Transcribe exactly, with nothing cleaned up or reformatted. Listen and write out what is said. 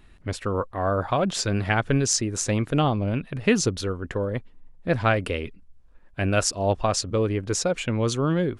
Mister R. Hodgson happened to see the same phenomenon at his observatory at Highgate, and thus all possibility of deception was removed.